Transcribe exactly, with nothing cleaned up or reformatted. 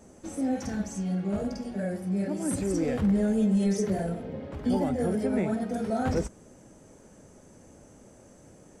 Ceratopsian roamed the Earth nearly on, sixty-eight million years ago. Come Even on, though they were me. one of the largest